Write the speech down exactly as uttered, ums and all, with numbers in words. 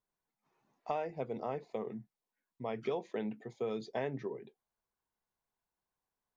I have an iPhone. My girlfriend prefers Android.